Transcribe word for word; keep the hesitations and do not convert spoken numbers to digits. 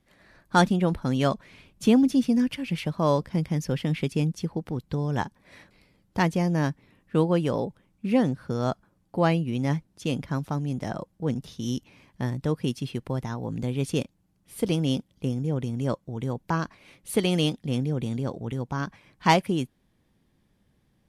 好，听众朋友，节目进行到这儿的时候，看看所剩时间几乎不多了。大家呢，如果有任何关于呢健康方面的问题，嗯、呃，都可以继续拨打我们的热线四零零零六零六五六八四零零零六零六五六八，还可以